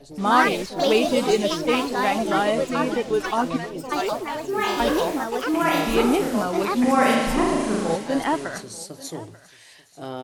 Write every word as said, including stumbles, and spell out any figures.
Mine waited in a state of anxiety that was occupied by the Enigma was more impenetrable than ever.